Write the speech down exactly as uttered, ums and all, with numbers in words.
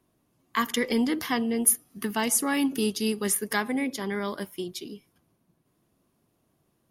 After independence, the viceroy in Fiji was the Governor-General of Fiji.